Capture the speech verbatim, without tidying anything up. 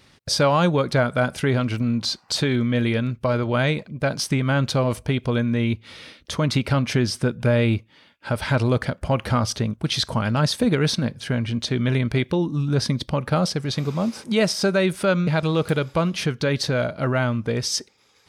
So I worked out that three hundred two million, by the way. That's the amount of people in the twenty countries that they have had a look at podcasting, which is quite a nice figure, isn't it? three hundred two million people listening to podcasts every single month. Yes, so they've um, had a look at a bunch of data around this.